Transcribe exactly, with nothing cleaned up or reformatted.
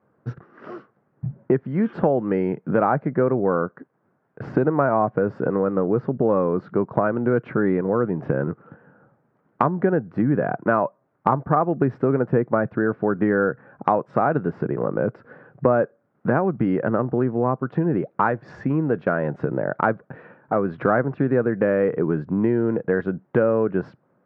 if you told me that I could go to work, sit in my office, and when the whistle blows, go climb into a tree in Worthington, I'm going to do that. Now, I'm probably still going to take my three or four deer outside of the city limits, but that would be an unbelievable opportunity. I've seen the giants in there. I've I was driving through the other day. It was noon. There's a doe just